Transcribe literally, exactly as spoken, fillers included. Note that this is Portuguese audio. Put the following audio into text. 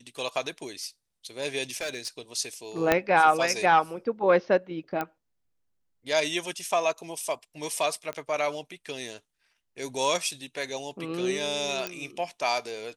de colocar depois. Você vai ver a diferença quando você for, for Legal, fazer. legal. Muito boa essa dica. E aí eu vou te falar como eu, fa- como eu faço para preparar uma picanha. Eu gosto de pegar uma picanha Hum, importada.